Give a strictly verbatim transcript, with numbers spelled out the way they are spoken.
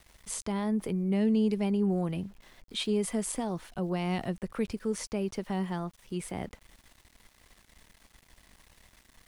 stands in no need of any warning. She is herself aware of the critical state of her health, he said.